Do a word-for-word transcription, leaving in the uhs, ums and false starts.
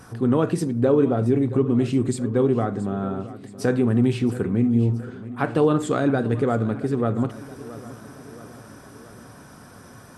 وان هو كسب الدوري بعد يورجن كلوب ما مشي، وكسب الدوري بعد ما ساديو ماني مشي وفيرمينيو. حتى هو نفسه قال بعد ما كده، بعد ما كسب بعد ما